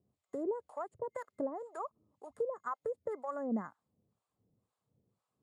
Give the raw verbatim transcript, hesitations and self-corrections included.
ᱛᱮᱞᱟ ᱠᱷᱚᱡ ᱠᱟᱛᱮᱫ ᱠᱞᱟᱭᱮᱱᱴ ᱫᱚ ᱩᱠᱤᱞᱟᱜ ᱟᱯᱷᱤᱥ ᱛᱮᱭ ᱵᱚᱞᱚᱭᱮᱱᱟ ᱾